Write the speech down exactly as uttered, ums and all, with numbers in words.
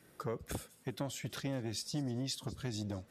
Kopf est ensuite réinvesti ministre-président.